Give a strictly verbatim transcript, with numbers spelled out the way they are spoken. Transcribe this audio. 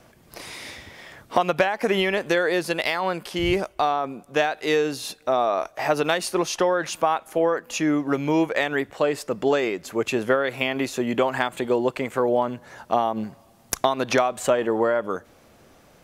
On the back of the unit, there is an Allen key um, that is uh, has a nice little storage spot for it to remove and replace the blades, which is very handy, so you don't have to go looking for one um, on the job site or wherever.